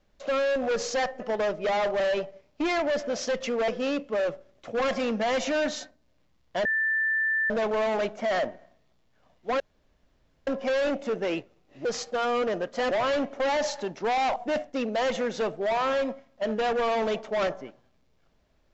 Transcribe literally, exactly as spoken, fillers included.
stone was set in the temple of Yahweh. Here was the situation, a heap of twenty measures, and there were only ten. One came to the, the stone in the temple wine press to draw fifty measures of wine, and there were only twenty.